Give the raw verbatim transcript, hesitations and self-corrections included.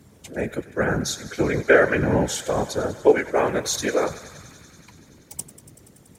makeup brands including Bare Minerals, Tarte, Bobbi Brown and Stila.